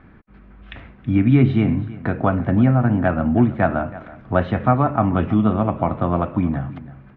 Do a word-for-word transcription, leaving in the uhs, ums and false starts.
Hi havia gent que, quan tenia l'arengada embolicada, l'aixafava amb l'ajuda de la porta de la cuina.